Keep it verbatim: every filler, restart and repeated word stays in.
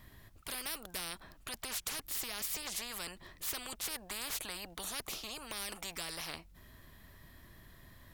ਪ੍ਰਣਬ ਦਾ ਪ੍ਰਤਿਸ਼ਠਿਤ ਸਿਆਸੀ ਜੀਵਨ ਸਮੁੱਚੇ ਦੇਸ਼ ਲਈ ਬਹੁਤ ਹੀ ਮਾਣ ਦੀ ਗੱਲ ਹੈ।